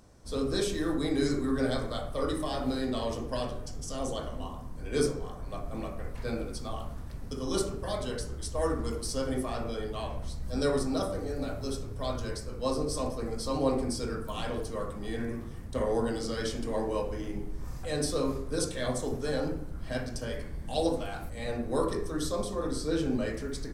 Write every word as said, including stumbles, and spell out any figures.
So this year, we knew that we were going to have about thirty-five million dollars in projects. It sounds like a lot, and it is a lot. I'm not, I'm not going to pretend that it's not. But the list of projects that we started with was seventy-five million dollars. And there was nothing in that list of projects that wasn't something that someone considered vital to our community, to our organization, to our well-being. And so this council then had to take all of that and work it through some sort of decision matrix to